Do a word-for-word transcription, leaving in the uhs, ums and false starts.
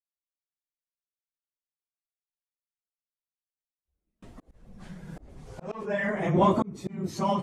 Hello there, and welcome to Salt